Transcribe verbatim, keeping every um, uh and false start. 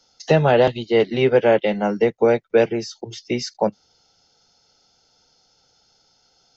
Sistema eragile librearen aldekoek, berriz, guztiz kontra.